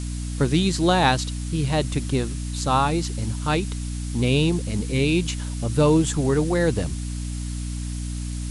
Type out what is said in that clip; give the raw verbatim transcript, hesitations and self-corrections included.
For these last he had to give size and height, name and age of those who were to wear them.